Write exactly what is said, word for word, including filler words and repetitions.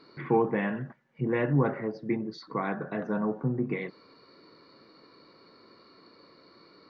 Before then, he led what has been described as an openly gay life.